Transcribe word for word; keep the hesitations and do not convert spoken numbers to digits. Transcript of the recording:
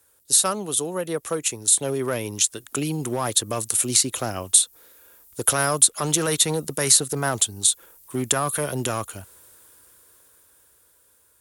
The sun was already approaching the snowy range that gleamed white above the fleecy clouds. The clouds, undulating at the base of the mountains, grew darker and darker.